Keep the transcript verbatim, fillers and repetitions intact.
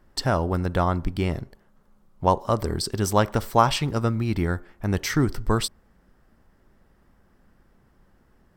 tell when the dawn began, while others it is like the flashing of a meteor and the truth bursts.